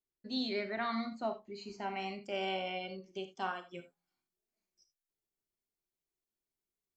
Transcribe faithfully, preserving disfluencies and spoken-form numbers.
dire, però non so precisamente nel dettaglio.